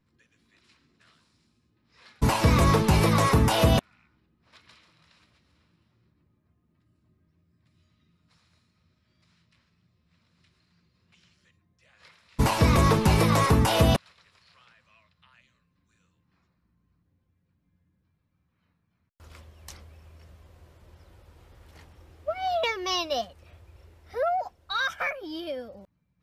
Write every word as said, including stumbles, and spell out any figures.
benefit from none. Even death can drive our iron will. Wait a minute! Who are you?